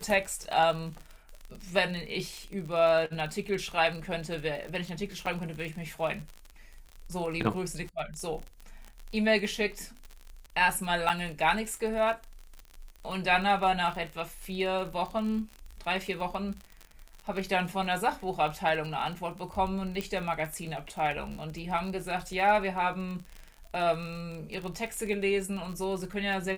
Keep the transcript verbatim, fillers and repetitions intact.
Text, ähm, wenn ich über einen Artikel schreiben könnte, wär, wenn ich einen Artikel schreiben könnte, würde ich mich freuen. So, liebe ja. Grüße, Nicole. So, E-Mail geschickt, erstmal lange gar nichts gehört und dann aber nach etwa vier Wochen, drei, vier Wochen, habe ich dann von der Sachbuchabteilung eine Antwort bekommen und nicht der Magazinabteilung. Und die haben gesagt, ja, wir haben ähm, ihre Texte gelesen und so, sie können ja sehr